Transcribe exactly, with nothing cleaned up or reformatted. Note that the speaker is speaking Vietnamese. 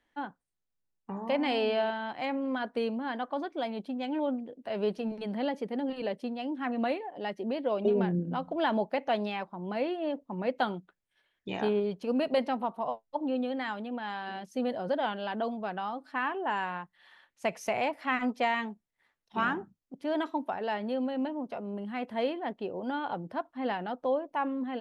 À, cái này Ồ, ờ, em mà tìm á, nó có rất là nhiều chi nhánh luôn, tại vì chị nhìn thấy là chị thấy nó ghi là chi nhánh hai mươi mấy á, là chị biết rồi, ừ, nhưng mà nó cũng là một cái tòa nhà khoảng mấy khoảng mấy tầng. dạ, Thì chị không biết bên trong phòng phòng ốc như như thế nào, nhưng mà sinh viên ở rất là là đông và nó khá là sạch sẽ, khang trang, thoáng, dạ, chứ nó không phải là như mấy mấy phòng trọ mình hay thấy là kiểu nó ẩm thấp hay là nó tối tăm hay